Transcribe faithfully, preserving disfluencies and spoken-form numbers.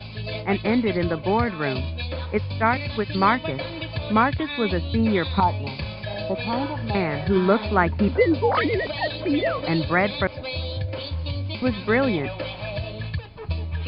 and ended in the boardroom. It starts with Marcus. Marcus was a senior partner, the kind of man who looked like he'd been born in a and bred for was brilliant.